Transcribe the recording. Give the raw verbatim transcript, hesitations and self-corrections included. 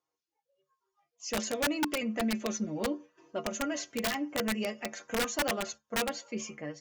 Si el segon intent també fos nul, la persona aspirant quedaria exclosa de les proves físiques.